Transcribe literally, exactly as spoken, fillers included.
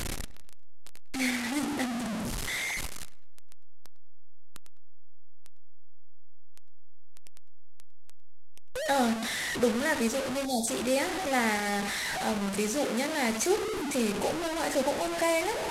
Ờ, đúng là ví dụ như nhà chị đi á là, ờm, ví dụ nhất là trước thì cũng mọi thứ cũng ok lắm.